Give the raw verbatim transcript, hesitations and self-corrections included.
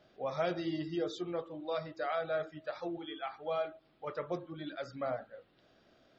وهذه هي سنة الله تعالى في تحول الأحوال وتبدل الأزمان.